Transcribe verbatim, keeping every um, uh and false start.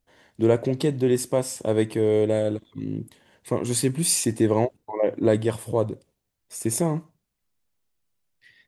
de la conquête de l'espace avec euh, la, la- hum, Enfin, je sais plus si c'était vraiment pour la, la guerre froide. C'était ça, hein?